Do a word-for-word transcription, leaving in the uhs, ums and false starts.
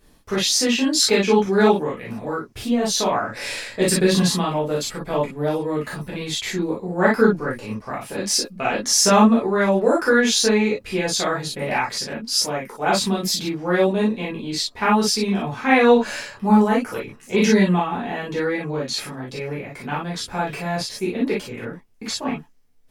Precision Scheduled Railroading, or P S R. It's a business model that's propelled railroad companies to record-breaking profits, but some rail workers say P S R has made accidents, like last month's derailment in East Palestine, Ohio, more likely. Adrian Ma and Darian Woods from our daily economics podcast, The Indicator, explain.